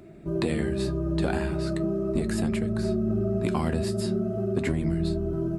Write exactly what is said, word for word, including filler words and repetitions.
dares to ask the eccentrics, the artists, the dreamers,